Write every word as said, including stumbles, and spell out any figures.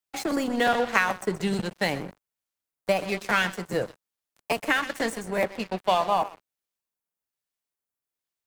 actually know how to do the thing that you're trying to do. And competence is where people fall off.